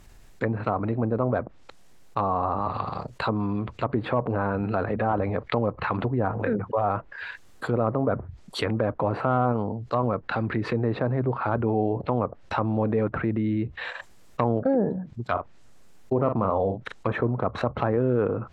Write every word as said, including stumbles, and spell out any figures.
เป็นสถาปนิกมันจะต้องแบบอ่าทำรับผิดชอบงานหลายๆด้านอะไรเงี้ยต้องแบบทำทุกอย่างเลยแบบว่าคือเราต้องแบบเขียนแบบก่อสร้างต้องแบบทำ presentation ให้ลูกค้าดูต้องแบบทำโมเดล ทรี ดี ต้องกับผู้รับเหมาประชุมกับซัพพลายเออร์